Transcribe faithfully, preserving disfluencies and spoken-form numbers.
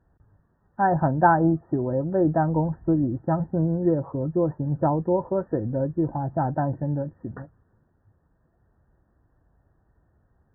爱很大一曲为魏丹公司与相信音乐合作行销多喝水的计划下诞生的曲目。